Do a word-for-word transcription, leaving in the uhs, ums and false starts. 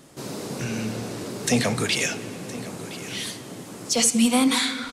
Mm, think I'm good here. Think I'm good here. Just me then?